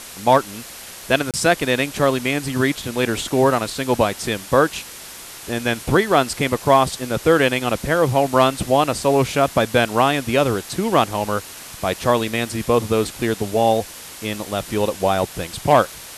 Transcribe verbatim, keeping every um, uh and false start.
Martin. Then in the second inning, Charlie Manzi reached and later scored on a single by Tim Birch. And then three runs came across in the third inning on a pair of home runs. One, a solo shot by Ben Ryan. The other, a two-run homer by Charlie Manzi. Both of those cleared the wall in left field at Wild Things Park.